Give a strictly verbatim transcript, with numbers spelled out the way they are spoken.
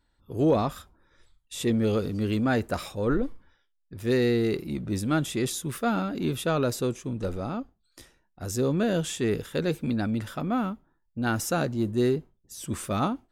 רוח שמרימה את החול, ובזמן שיש סופה אי אפשר לעשות שום דבר. אז זה אומר שחלק מן המלחמה נעשה על ידי סופה,